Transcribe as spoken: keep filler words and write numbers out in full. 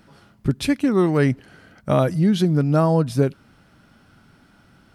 particularly uh, using the knowledge that